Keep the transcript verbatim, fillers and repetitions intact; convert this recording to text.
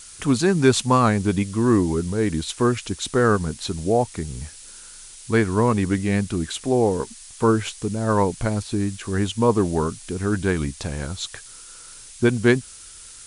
It was in this mind that he grew and made his first experiments in walking. Later on he began to explore, first the narrow passage where his mother worked at her daily task, then ventured